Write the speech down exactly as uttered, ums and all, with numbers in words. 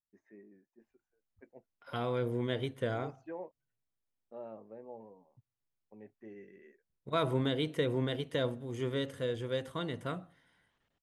C'est c'est- c'est- c'est cette Ah ouais, vous méritez, hein? émotion. Ah, vraiment, on était. Ouais, vous méritez, vous méritez. Vous- Je vais être, je vais être honnête, hein?